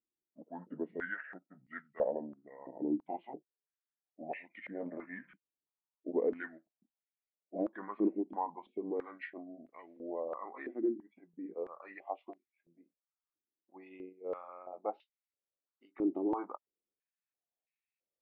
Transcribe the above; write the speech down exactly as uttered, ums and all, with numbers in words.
وكنت بسيح حتة زبدة على ال- على الطاسة، وبحط فيها الرغيف وبقلبه. وممكن مثلا احط مع البسطرمة لانشون او او اي حاجة انت بتحبيها، اي حشوة انت بتحبيها وبس. كان طعمها يبقى